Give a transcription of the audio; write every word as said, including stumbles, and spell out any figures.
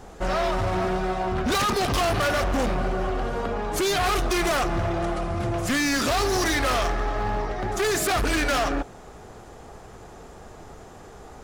لا مقام لكم في أرضنا، في غورنا، في سهلنا.